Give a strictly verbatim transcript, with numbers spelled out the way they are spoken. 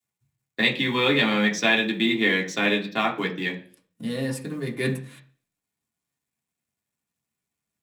Thank you, William. I'm excited to be here, excited to talk with you. Yeah, it's gonna be good.